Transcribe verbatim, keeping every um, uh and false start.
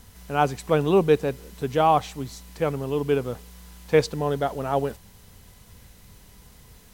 And I was explaining a little bit that to Josh, we telling him a little bit of a testimony about when I went